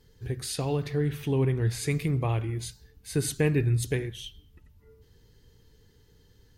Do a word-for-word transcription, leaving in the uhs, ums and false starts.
depicts solitary floating or sinking bodies suspended in space.